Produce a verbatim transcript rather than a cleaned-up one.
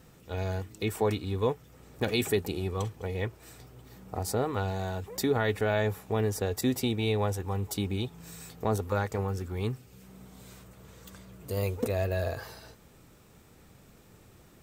uh, eight forty Evo, no eight fifty Evo right here. Awesome. Uh, two hard drive. One is a two T B and one's a one T B. One's a black and one's a green. Then got a